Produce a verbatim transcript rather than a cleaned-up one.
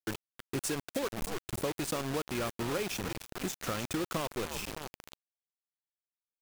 it's important to focus on what the operation is trying to accomplish.